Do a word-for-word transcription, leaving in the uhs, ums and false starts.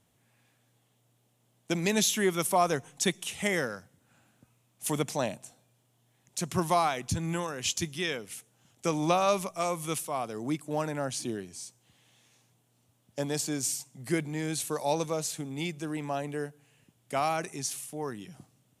The ministry of the Father to care for the plant, to provide, to nourish, to give. The love of the Father, week one in our series. And this is good news for all of us who need the reminder, God is for you.